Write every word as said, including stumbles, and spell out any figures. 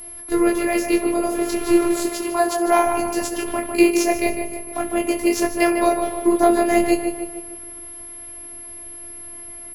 The rotor is capable of reaching zero to sixty miles per hour in just two point eight seconds on twenty-third September two thousand nineteen.